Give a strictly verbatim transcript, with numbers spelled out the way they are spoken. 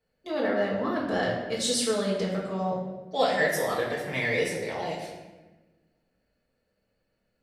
do whatever they want, but it's just really difficult. Well, it hurts a lot of different areas of your life.